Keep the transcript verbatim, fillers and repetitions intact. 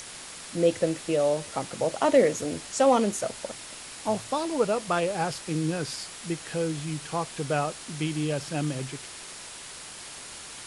make them feel comfortable with others, and so on and so forth. I'll follow it up by asking this, because you talked about B D S M education.